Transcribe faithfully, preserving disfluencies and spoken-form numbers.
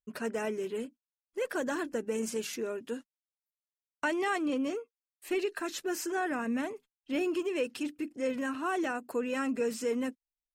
kaderleri ne kadar da benzeşiyordu. Anneannenin feri kaçmasına rağmen rengini ve kirpiklerini hala koruyan gözlerine